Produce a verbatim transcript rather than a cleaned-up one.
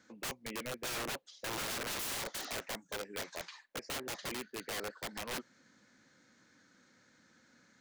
dos millones de euros al campo de Gibraltar. Esa es la política de Juan Manuel